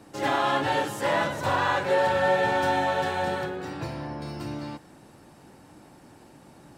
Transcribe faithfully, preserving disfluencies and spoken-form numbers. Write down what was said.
Jannes ertragen.